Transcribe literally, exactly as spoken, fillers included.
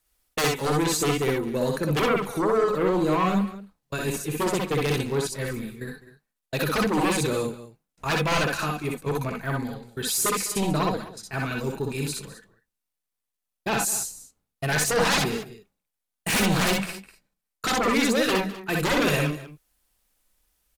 they overstayed their welcome. They were cool early on, but it's, it feels like they're getting worse every year. Like a couple of years ago, I bought a copy of Pokemon Emerald for sixteen dollars at my local game store. Yes. And I still have it. And like, a couple of years later, I go to him,